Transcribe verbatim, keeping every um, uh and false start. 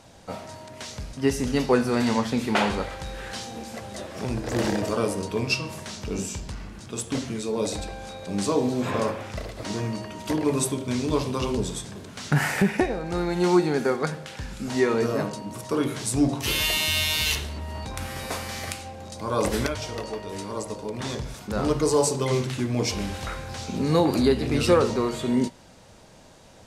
десять дней пользования машинки Мозер. Он выглядит гораздо тоньше, то есть доступнее залазить там, за ухо, труднодоступно, ему нужно даже нос засунуть. Ну мы не будем этого делать. Да. Во-вторых, звук гораздо мягче работает, гораздо плавнее. Да. Он оказался довольно-таки мощным. Ну, я тебе еще раз говорю, что